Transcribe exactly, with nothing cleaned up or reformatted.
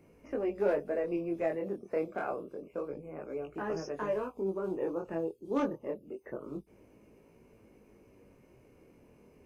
Really good, but I mean, you got into the same problems that children have, or young people I, have. I often wonder what I would have become